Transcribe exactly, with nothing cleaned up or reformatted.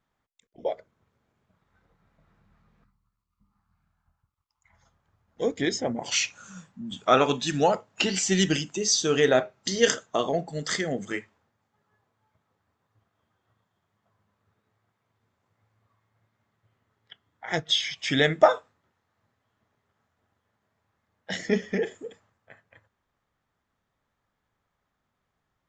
Ouais. Ok, ça marche. Di- Alors dis-moi, quelle célébrité serait la pire à rencontrer en vrai? Ah, tu, tu l'aimes pas?